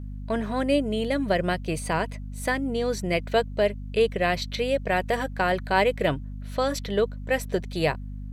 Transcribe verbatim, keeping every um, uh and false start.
उन्होंने नीलम वर्मा के साथ सन न्यूज़ नेटवर्क पर एक राष्ट्रीय प्रातःकाल कार्यक्रम, फ़र्स्ट लुक प्रस्तुत किया।